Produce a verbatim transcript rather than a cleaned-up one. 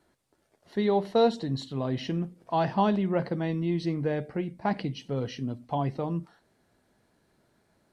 For your first installation, I highly recommend using their pre-packaged version of Python.